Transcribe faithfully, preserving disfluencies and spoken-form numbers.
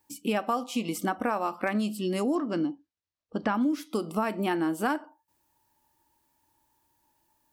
и ополчились на правоохранительные органы, потому что два дня назад